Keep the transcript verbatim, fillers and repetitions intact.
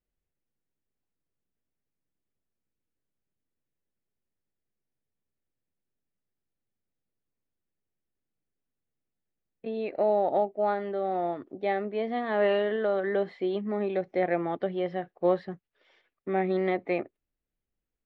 Sí, o, o cuando ya empiezan a ver lo- los sismos y los terremotos y esas cosas. Imagínate.